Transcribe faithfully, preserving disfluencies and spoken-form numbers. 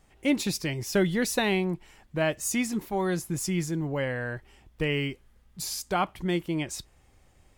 Interesting. So you're saying that season four is the season where they stopped making it